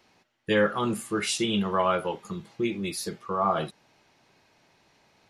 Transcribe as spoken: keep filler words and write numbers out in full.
Their unforeseen arrival completely surprised.